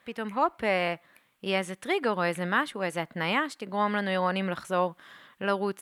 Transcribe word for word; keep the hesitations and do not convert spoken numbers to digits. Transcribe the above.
פתאום הופ, יהיה איזה טריגר או איזה משהו, איזה התניה שתגרום לנוירונים לחזור לרוץ